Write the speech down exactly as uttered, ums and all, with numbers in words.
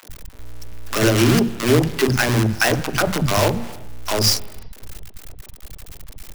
Valerie wohnt in einem alten Plattenbau aus